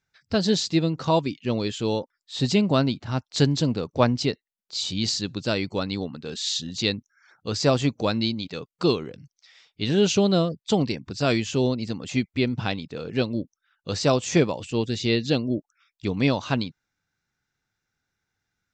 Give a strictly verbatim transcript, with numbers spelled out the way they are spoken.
但是 Stephen Covey 认为说，时间管理它真正的关键其实不在于管理我们的时间，而是要去管理你的个人。也就是说呢，重点不在于说你怎么去编排你的任务，而是要确保说这些任务有没有和你